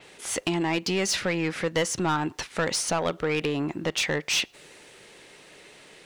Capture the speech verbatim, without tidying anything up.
and ideas for you for this month for celebrating the church.